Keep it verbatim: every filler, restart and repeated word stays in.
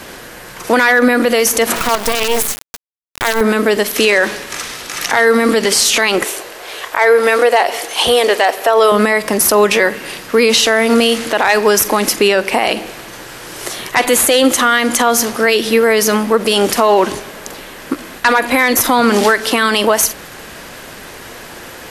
When I remember those difficult days, I remember the fear. I remember the strength. I remember that hand of that fellow American soldier reassuring me that I was going to be okay. At the same time, tales of great heroism were being told. At my parents' home in Wirt County, West